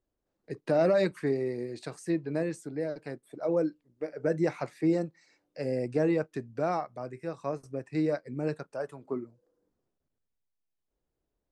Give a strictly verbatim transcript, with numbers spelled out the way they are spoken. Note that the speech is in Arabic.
انت ايه رايك في شخصيه دينيريس اللي هي كانت في الاول ب- باديه حرفيا، آه، جاريه بتتباع، بعد كده خلاص بقت هي الملكه بتاعتهم كلهم.